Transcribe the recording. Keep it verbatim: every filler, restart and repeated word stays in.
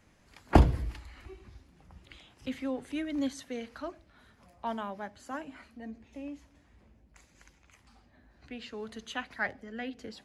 If you're viewing this vehicle on our website, then please be sure to check out the latest